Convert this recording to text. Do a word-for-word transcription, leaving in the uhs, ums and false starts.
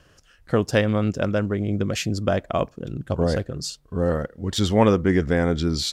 curtailment and then bringing the machines back up in a couple right. of seconds. Right, right, which is one of the big advantages